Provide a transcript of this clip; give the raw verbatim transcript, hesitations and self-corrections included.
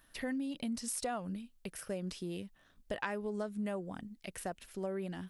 "Turn me into stone," exclaimed he, "but I will love no one except Florina."